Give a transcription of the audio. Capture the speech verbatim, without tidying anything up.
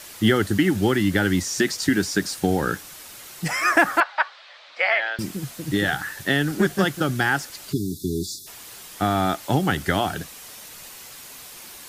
Yo, to be Woody, you got to be six two to six four. Dead. Yeah, and with like the masked characters. Uh, oh my god.